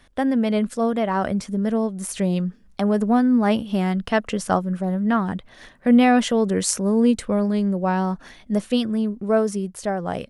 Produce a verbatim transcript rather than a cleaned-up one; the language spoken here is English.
Then the midden floated out into the middle of the stream, and with one light hand kept herself in front of Nod, her narrow shoulders slowly twirling the while in the faintly rosied starlight.